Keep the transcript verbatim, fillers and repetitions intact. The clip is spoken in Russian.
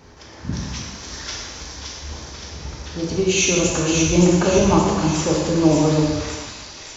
Я тебе еще раз скажу, я не скажу мат концерты новые.